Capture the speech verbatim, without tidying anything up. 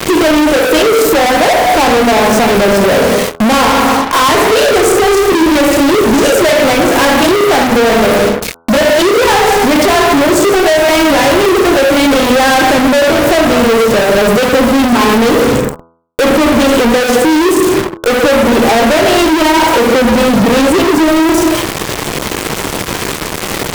He can use the things for the common dioxide as well. Now, as we discussed previously, these wetlands are being converted. The areas which are close to the wetland, right into the wetland area, are converted for various purposes. They could be mining, it could be industries, it could be urban area, it could be grazing zones.